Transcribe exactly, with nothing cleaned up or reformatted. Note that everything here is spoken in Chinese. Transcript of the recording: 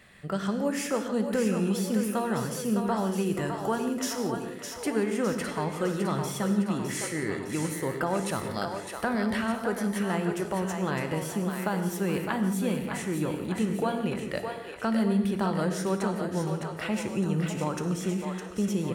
整个韩国社会对于性骚扰、性暴力的关注，这个热潮和以往相比是有所高涨了。当然，它和近期来一直爆出来的性犯罪案件也是有一定关联的。刚才您提到了说，政府部门开始运营举报中心，并且也